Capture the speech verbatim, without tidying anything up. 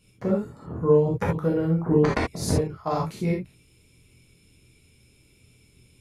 Roppokanan Group is an archaic